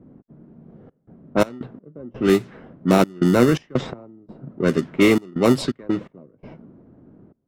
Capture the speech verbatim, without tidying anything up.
And, eventually, man will nourish your sons where the game will once again flourish.